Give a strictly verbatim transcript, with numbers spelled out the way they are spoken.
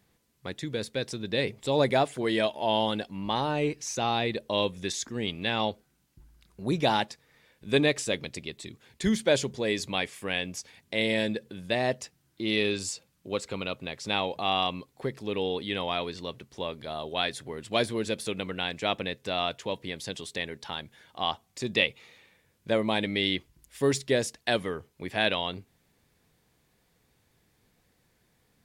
my two best bets of the day. That's all I got for you on my side of the screen. Now, we got the next segment to get to. Two special plays, my friends, and that is what's coming up next. Now, um, quick little, you know, I always love to plug uh, Wise Words. Wise Words episode number nine, dropping at uh, twelve p.m. Central Standard Time uh, today. That reminded me, first guest ever we've had on.